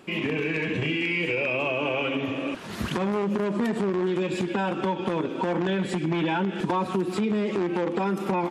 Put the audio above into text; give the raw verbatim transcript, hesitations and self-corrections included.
Domnul profesor universitar doctor Cornel Sigmilian va susține importanța